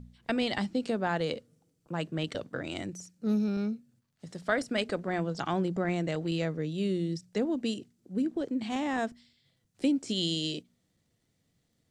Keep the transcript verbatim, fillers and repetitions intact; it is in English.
I mean, I think about it like makeup brands. Mm-hmm. If the first makeup brand was the only brand that we ever used, there would be, we wouldn't have Fenty,